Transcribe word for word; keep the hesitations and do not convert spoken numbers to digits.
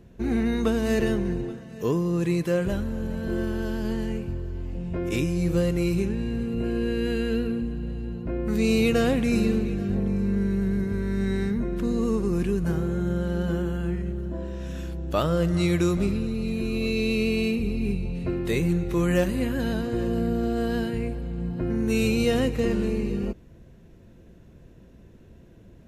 പാഞ്ഞിടുമീ തേൻപുഴയായി നീയകലേ